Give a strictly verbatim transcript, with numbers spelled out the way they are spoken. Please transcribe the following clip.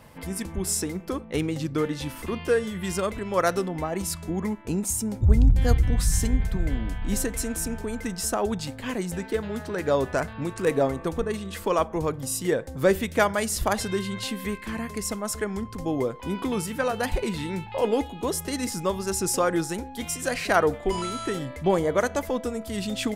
quinze por cento em medidores de fruta e visão aprimorada no mar escuro em cinquenta por cento. E setecentos e cinquenta de saúde. Cara, isso daqui é muito legal, tá? Muito legal. Então, quando a gente for lá pro Roguecia, vai ficar mais fácil da gente ver. Caraca, essa máscara é muito boa. Inclusive, ela dá regen. Ô, louco, gostei desses novos acessórios, hein? O que, que vocês acharam? Comenta aí. Bom, e agora tá faltando aqui a gente